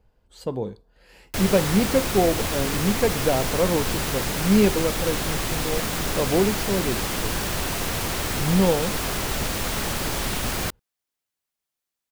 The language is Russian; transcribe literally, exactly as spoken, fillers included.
с собой. Ибо никакого, никогда пророчество не было произнесено по воле человеческой, но